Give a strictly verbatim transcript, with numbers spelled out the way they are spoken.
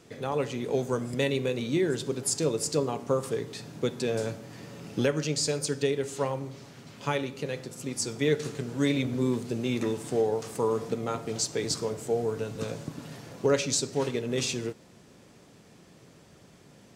Technology over many, many years, but it's still, it's still not perfect. But uh, leveraging sensor data from highly connected fleets of vehicles can really move the needle for, for the mapping space going forward. And uh, we're actually supporting an initiative